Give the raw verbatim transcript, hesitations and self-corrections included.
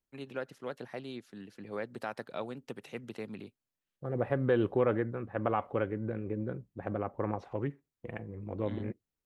لي دلوقتي في الوقت الحالي في ال... في الهوايات بتاعتك، او انت بتحب تعمل ايه؟ انا بحب الكوره جدا، بحب العب كوره جدا جدا، بحب العب كوره مع اصحابي. يعني الموضوع امم.